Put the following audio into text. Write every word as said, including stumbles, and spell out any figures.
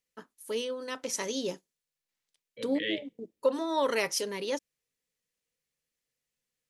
Fue una pesadilla. ¿Tú Okey. cómo reaccionarías?